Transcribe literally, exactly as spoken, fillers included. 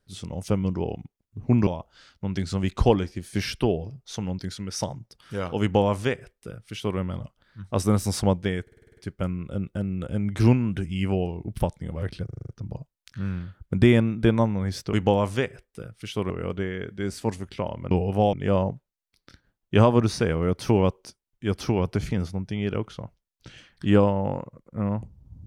om femhundra år, hundra, någonting som vi kollektivt förstår som någonting som är sant. Yeah. Och vi bara vet det. Förstår du vad jag menar? Mm. Alltså det är nästan som att det är typ en, en, en, en grund i vår uppfattning av verkligheten bara. Mm. Men det är, en, det är en annan historia. Vi bara vet det. Förstår du? Ja, det, det är svårt att förklara. Men då var jag, jag hör vad du säger och jag tror att, jag tror att det finns någonting i det också. Jag, ja.